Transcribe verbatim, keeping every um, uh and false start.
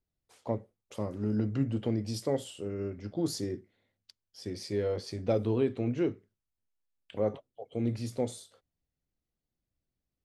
quand, enfin, le, le but de ton existence, euh, du coup, c'est c'est c'est, euh, c'est d'adorer ton Dieu. Voilà, ton, ton existence.